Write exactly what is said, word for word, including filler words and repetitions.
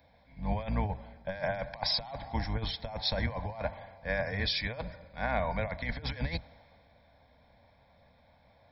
no ano é, passado, cujo resultado saiu agora é, este ano, né? O melhor, quem fez o Enem